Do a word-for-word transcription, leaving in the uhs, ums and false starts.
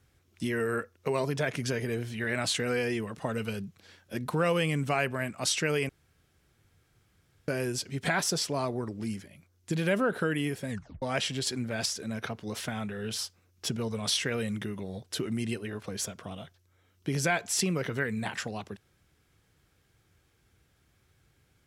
You're a wealthy tech executive. You're in Australia. You are part of a, a growing and vibrant Australian. Says, if you pass this law, we're leaving. Did it ever occur to you to think, well, I should just invest in a couple of founders to build an Australian Google to immediately replace that product? Because that seemed like a very natural opportunity.